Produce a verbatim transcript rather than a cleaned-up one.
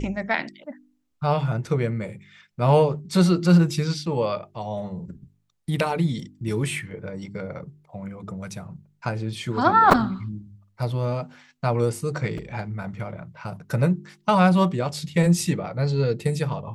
庭的感觉。它好像特别美。然后这是这是其实是我嗯意大利留学的一个朋友跟我讲的，他是去过这边。啊。他说那不勒斯可以还蛮漂亮，他可能他好像说比较吃天气吧，但是天气好的话。